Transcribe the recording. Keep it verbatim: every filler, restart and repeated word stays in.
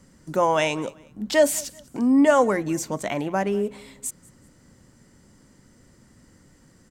going just nowhere useful to anybody.